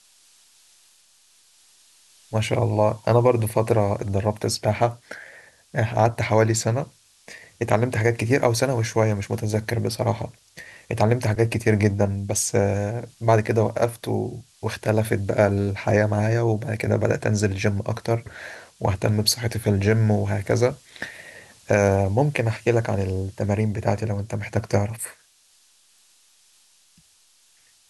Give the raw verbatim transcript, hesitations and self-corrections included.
ما شاء الله. انا برضو فتره اتدربت سباحه، قعدت حوالي سنه. اتعلمت حاجات كتير، او سنه وشويه مش متذكر بصراحه. اتعلمت حاجات كتير جدا، بس آه، بعد كده وقفت و... واختلفت بقى الحياه معايا، وبعد كده بدات انزل الجيم اكتر واهتم بصحتي في الجيم وهكذا. آه، ممكن احكي لك عن التمارين بتاعتي لو انت محتاج تعرف.